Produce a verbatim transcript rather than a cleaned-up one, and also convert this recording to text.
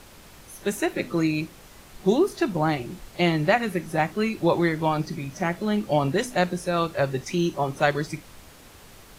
Specifically, who's to blame? And that is exactly what we're going to be tackling on this episode of the Tea on Cybersecurity.